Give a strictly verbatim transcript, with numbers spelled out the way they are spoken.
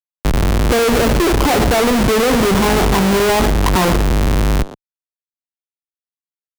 There is a food court selling durian behind Amira's house.